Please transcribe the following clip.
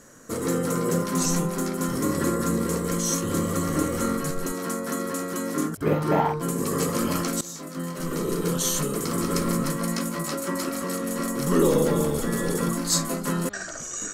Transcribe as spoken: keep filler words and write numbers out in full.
Blood.